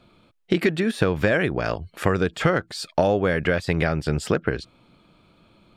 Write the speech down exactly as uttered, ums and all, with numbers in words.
He could do so very well, for the Turks all wear dressing gowns and slippers.